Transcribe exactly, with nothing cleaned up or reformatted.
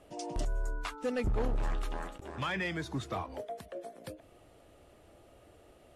Then I go. My name is Gustavo.